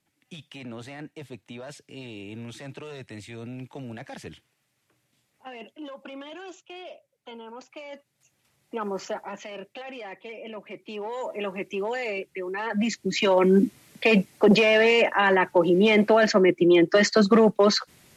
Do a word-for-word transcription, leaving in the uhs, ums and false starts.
y que no sean efectivas eh, en un centro de detención como una cárcel? A ver, lo primero es que tenemos que, digamos, hacer claridad que el objetivo, el objetivo de, de una discusión que lleve al acogimiento, al sometimiento de estos grupos